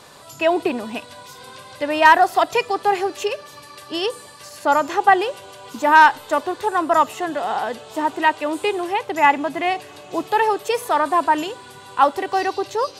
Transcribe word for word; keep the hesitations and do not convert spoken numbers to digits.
केउटी नुहे तेबे यार सठिक उत्तर हेउछि ई सरधाबाली जहाँ चतुर्थ नंबर ऑप्शन जहाँ थिला केउटी नुहे तेबे यार मधरे उत्तर हेउछि सरधाबाली आउ थरे कहि रखुछु